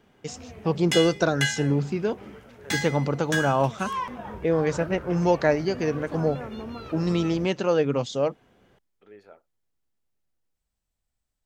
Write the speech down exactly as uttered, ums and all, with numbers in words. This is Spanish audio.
es fucking todo translúcido y se comporta como una hoja. Y como que se hace un bocadillo que tendrá como un milímetro de grosor.